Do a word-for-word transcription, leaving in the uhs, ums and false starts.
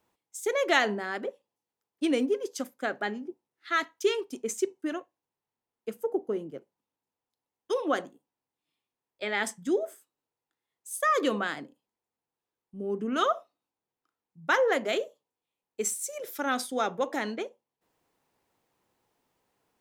Sénégal naaɓe ina njiɗi coftal ɓalli haa teeŋti e sippiro e fuku koyngel. Ɗum waɗi El Hadji Diouf, Sadio Mané, Modou Lo, Balla Gaye e Syll François Bocandé